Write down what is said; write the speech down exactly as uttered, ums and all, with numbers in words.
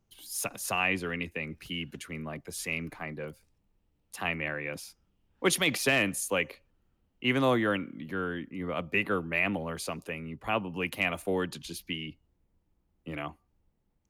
size or anything pee between like the same kind of time areas, which makes sense. Like, even though you're you're you're a bigger mammal or something, you probably can't afford to just be, you know,